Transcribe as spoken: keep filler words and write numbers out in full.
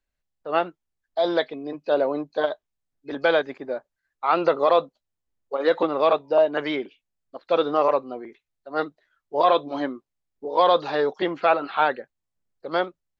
تمام. قال لك ان انت لو انت بالبلدي كده عندك غرض، وليكن الغرض ده نبيل، نفترض انه غرض نبيل، تمام، وغرض مهم، وغرض هيقيم فعلا حاجه، تمام،